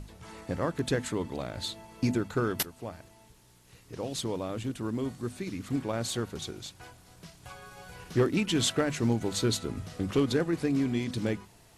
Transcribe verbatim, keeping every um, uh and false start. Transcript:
and architectural glass, either curved or flat. It also allows you to remove graffiti from glass surfaces. Your Aegis scratch removal system includes everything you need to make